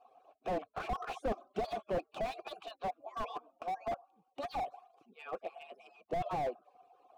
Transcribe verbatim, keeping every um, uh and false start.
the curse of death that came into the world brought death, you know, and he died.